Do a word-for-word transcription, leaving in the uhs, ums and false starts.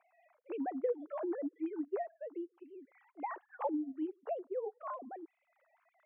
thì mình đừng có nên yêu chết với biết chuyện đã không biết cái vô con mình.